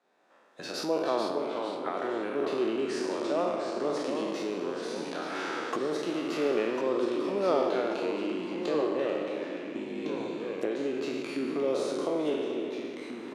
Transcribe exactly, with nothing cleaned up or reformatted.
그래서 스몰 타운 R을 레버티브 리믹스 거자 브론스키 디티에 넣었습니다. 브론스키 디티의 멤버들이 커뮤니티한 계기이기 때문에 이 엘지비티큐 플러스 커뮤니티